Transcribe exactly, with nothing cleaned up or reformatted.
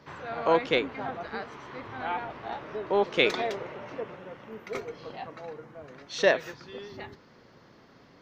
So okay. I think you have to ask Stefan about that. Okay. Chef. Chef.